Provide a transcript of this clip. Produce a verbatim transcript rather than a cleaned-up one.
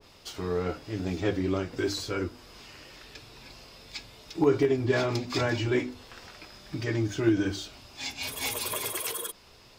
for uh, anything heavy like this, so we're getting down gradually, getting through this.